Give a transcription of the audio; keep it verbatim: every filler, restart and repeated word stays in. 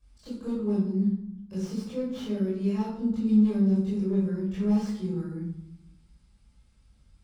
The good woman, a sister of Charity, happened to be near enough to the river to rescue her.